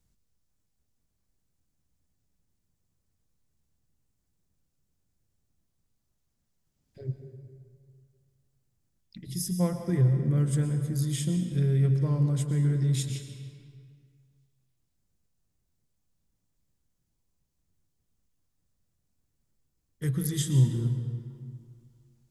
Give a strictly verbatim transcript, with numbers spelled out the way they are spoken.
İkisi farklı ya. Merger and Acquisition e, yapılan anlaşmaya göre değişir. Acquisition oluyor.